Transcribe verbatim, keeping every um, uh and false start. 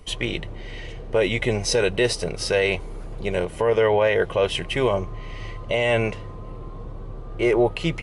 speed. But you can set a distance, say, you know, further away or closer to them, and it will keep